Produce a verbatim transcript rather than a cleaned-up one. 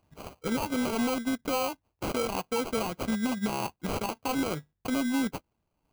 Eléyìí máa mójútó ṣe àkóso àti gbígba ìṣàkọọ́lẹ̀ tribute.